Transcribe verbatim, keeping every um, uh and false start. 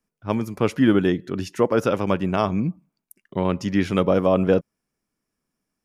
haben wir uns ein paar Spiele überlegt. Und ich droppe jetzt einfach mal die Namen. Und die, die schon dabei waren, werden